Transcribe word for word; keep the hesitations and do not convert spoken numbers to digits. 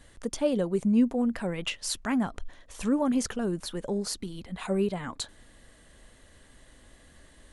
The tailor, with newborn courage, sprang up, threw on his clothes with all speed, and hurried out.